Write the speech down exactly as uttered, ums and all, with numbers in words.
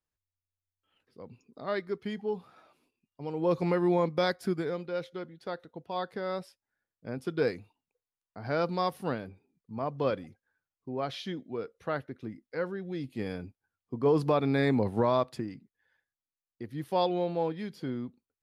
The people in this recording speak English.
So, all right, good people. I want to welcome everyone back to the M W Tactical Podcast. And today, I have my friend, my buddy, who I shoot with practically every weekend, who goes by the name of Rob Teague. If you follow him on YouTube,